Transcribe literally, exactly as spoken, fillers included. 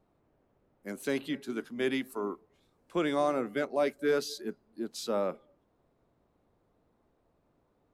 And thank you to the committee for putting on an event like this. It, it's uh,